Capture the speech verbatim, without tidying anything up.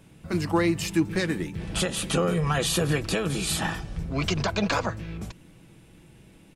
Grade stupidity. Just doing my civic duty, sir. We can duck and cover.